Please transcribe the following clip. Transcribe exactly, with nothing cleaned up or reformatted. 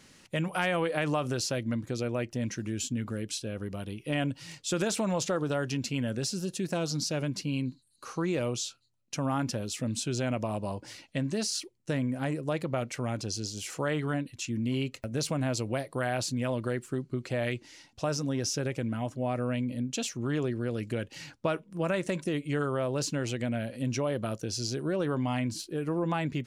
And I always, I love this segment because I like to introduce new grapes to everybody. And so this one, we'll start with Argentina. This is the two thousand seventeen Crios Torrontés from Susana Balbo. And this thing I like about Torrontés is it's fragrant, it's unique. This one has a wet grass and yellow grapefruit bouquet, pleasantly acidic and mouthwatering, and just really, really good. But what I think that your uh, listeners are going to enjoy about this is it really reminds, it'll remind people